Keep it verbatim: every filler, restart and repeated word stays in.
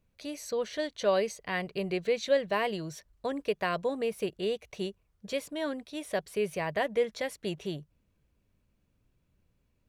कि social choice and individual values उन किताबों में से एक थी जिसमें उनकी सबसे ज्यादा दिलचस्पी थी।